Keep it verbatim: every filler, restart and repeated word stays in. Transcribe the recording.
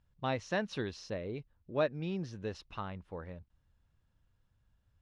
My sensors say, what means this pine for him?